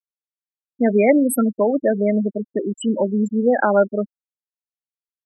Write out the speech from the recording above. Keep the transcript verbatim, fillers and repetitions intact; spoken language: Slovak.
Ja viem, že som coach, ja viem, že proste učím o výžive, ale proste